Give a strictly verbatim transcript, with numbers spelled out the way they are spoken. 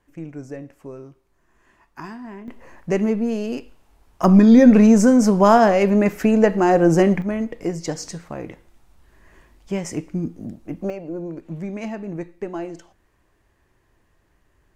feel resentful, and there may be a million reasons why we may feel that my resentment is justified. Yes, it, it may, we may have been victimized.